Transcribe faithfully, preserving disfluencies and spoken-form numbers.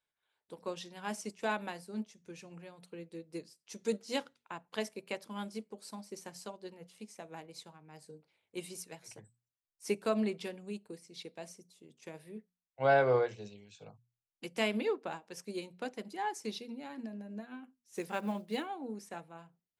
Donc en général, si tu as Amazon, tu peux jongler entre les deux. Des- Tu peux te dire à presque quatre-vingt-dix pour cent si ça sort de Netflix, ça va aller sur Amazon et vice-versa. OK. C'est comme les John Wick aussi, je sais pas si tu, tu as vu. Ouais, ouais, ouais, je les ai vus ceux-là. Et t'as aimé ou pas? Parce qu'il y a une pote, elle me dit, ah, c'est génial, nanana. C'est vraiment bien ou ça va?